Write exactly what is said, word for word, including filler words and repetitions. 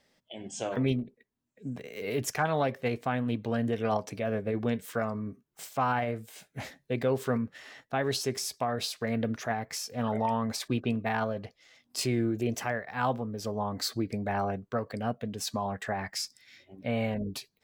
And so I mean, it's kind of like they finally blended it all together. They went from five, they go from five or six sparse random tracks and a long sweeping ballad to the entire album is a long sweeping ballad broken up into smaller tracks. And